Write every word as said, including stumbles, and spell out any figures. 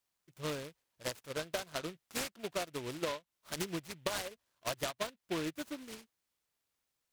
थंय रेस्टॉरंटान हाडून केक मुखार दवरलो आनी म्हजी बायल अजापान पळयतच उरली.